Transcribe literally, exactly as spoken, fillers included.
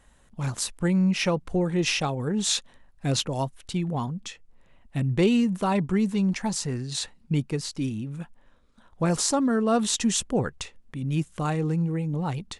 while spring shall pour his showers, as oft he wont, and bathe thy breathing tresses, meekest eve, while summer loves to sport beneath thy lingering light,